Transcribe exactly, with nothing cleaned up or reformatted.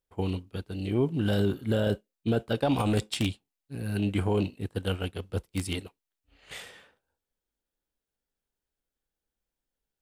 ሆኑበት እንዲሁም ለመጠቀም አመቺ እንዲሆን የተደረገበት ጊዜ ነው።